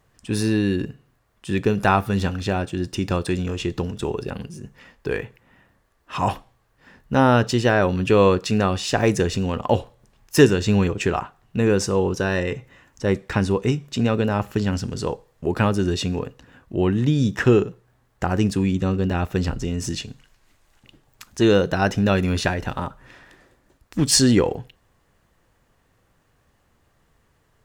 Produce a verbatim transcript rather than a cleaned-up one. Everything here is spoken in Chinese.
就是就是跟大家分享一下，就是 TikTok 最近有一些动作这样子。对，好，那接下来我们就进到下一则新闻了。哦，这则新闻有趣啦。那个时候我在在看说，诶，今天要跟大家分享什么时候，我看到这则新闻，我立刻打定主意一定要跟大家分享这件事情。这个大家听到一定会吓一跳啊！不吃油，